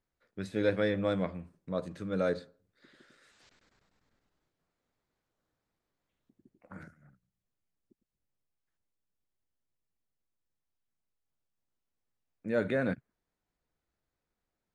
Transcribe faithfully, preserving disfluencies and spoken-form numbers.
Müssen wir gleich mal eben neu machen. Martin, tut mir leid. Ja, gerne.